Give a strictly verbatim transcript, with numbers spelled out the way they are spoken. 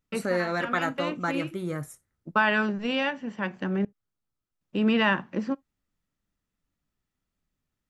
O sea, debe haber para to- Exactamente, varios sí, días. varios días, exactamente. Y mira, es un